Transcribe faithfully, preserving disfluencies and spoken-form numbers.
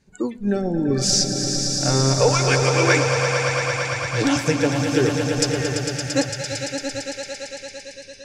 Who knows? Uh, oh, wait, wait, wait, wait, wait! I think I went through it.